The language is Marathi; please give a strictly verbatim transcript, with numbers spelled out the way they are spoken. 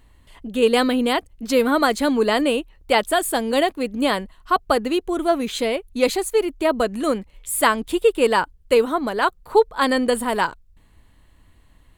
गेल्या महिन्यात जेव्हा माझ्या मुलाने त्याचा संगणक विज्ञान हा पदवीपूर्व विषय यशस्वीरित्या बदलून सांख्यिकी केला तेव्हा मला खूप आनंद झाला.